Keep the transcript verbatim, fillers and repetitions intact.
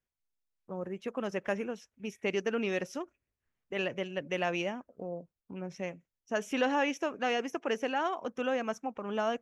mejor dicho, conocer casi los misterios del universo, de la, de la, de la vida, o no sé. O sea, si los has visto, ¿lo habías visto por ese lado o tú lo veías más como por un lado de